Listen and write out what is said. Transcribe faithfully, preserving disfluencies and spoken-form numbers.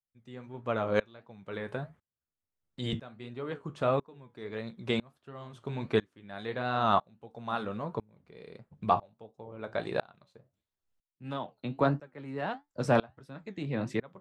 un tiempo para verla completa. Y también yo había escuchado como que Gra- Game of Thrones, como que el final era un poco malo, ¿no? Como que bajó un poco la calidad, no sé. No, en cuanto a calidad, o sea, las personas que te dijeron si era por